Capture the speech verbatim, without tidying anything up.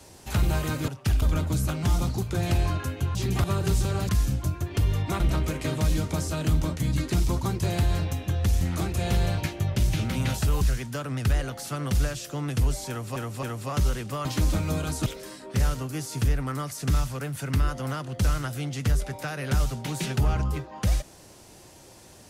Andare a York, copra questa nuova coupé. Ci vado sola, Marta, perché voglio passare un po' più di tempo con te, con te. Cammino sopra che dorme velox, fanno flash come fossero vero vero vado ripoggio all'ora so. Le auto che si fermano al semaforo, è infermata una puttana, finge di aspettare l'autobus, le guardi.